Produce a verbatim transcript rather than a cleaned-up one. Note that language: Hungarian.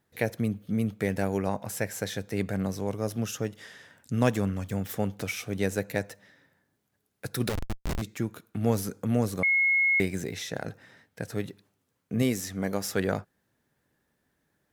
mint, mint például a, a szex esetében az orgazmus, hogy nagyon-nagyon fontos, hogy ezeket tudatosítjuk moz, mozgalmi végzéssel. Tehát, hogy nézzük meg azt, hogy a